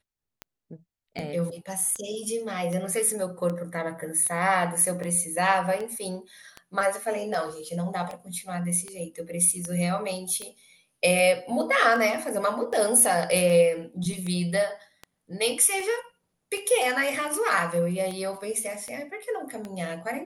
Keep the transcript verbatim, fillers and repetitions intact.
É, Eu me passei demais. Eu não sei se meu corpo estava cansado, se eu precisava, enfim. Mas eu falei, não, gente, não dá para continuar desse jeito. Eu preciso realmente é, mudar, né? Fazer uma mudança é, de vida, nem que seja pequena e razoável. E aí eu pensei assim, ah, por que não caminhar?